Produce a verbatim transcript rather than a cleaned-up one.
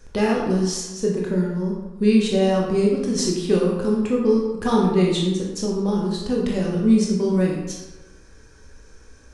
"Doubtless," said the Colonel, "we shall be able to secure comfortable accommodations at some modest hotel at reasonable rates."